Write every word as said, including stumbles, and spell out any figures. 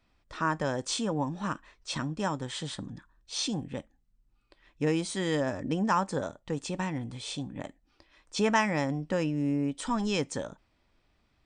它的企业文化强调的是什么呢？信任。由于是领导者对接班人的信任，接班人对于创业者